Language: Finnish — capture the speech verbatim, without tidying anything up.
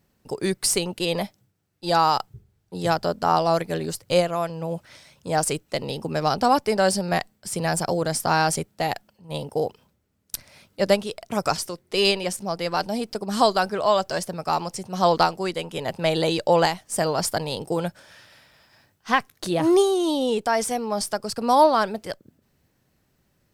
yksinkin ja, ja tota, Laurikin oli just eronnut ja sitten niin kuin me vaan tavattiin toisemme sinänsä uudestaan ja sitten niin kuin jotenkin rakastuttiin ja sitten me oltiin vaan, että no hitto, kun me halutaan kyllä olla toistemmekaan, mutta sitten me halutaan kuitenkin, että meillä ei ole sellaista niin kuin häkkiä. Niin, tai semmoista, koska me ollaan, me t-